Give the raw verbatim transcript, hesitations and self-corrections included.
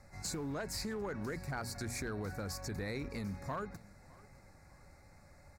So let's hear what Rick has to share with us today in part